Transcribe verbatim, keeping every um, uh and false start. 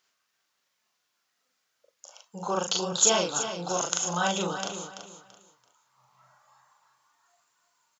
город лентяево город самолетов